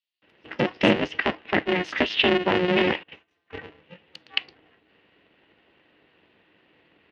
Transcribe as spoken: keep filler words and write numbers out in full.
The Davis Cup partners Christian won lyrics.